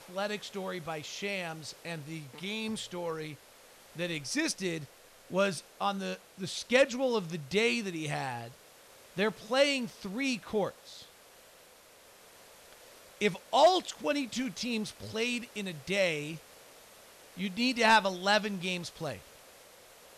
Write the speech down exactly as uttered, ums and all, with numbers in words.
athletic story by Shams and the game story that existed was on the, the schedule of the day that he had. They're playing three courts. If all twenty-two teams played in a day, you'd need to have eleven games played.